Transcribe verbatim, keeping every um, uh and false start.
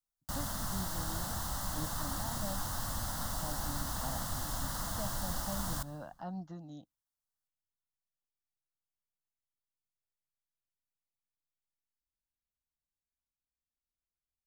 à me donner.